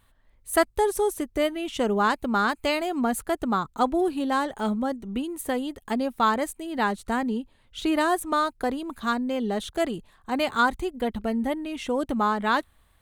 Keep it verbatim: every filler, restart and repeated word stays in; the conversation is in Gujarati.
સત્તરસો સિત્તેરની શરૂઆતમાં, તેણે મસ્કતમાં અબુ હિલાલ અહમદ બિન સઈદ અને ફારસની રાજધાની શિરાઝમાં કરીમ ખાનને લશ્કરી અને આર્થિક ગઠબંધનની શોધમાં રાજ